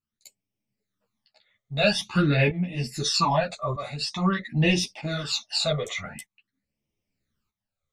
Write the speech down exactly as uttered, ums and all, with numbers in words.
Nez Perce is the site of a historic Nez Perce Cemetery.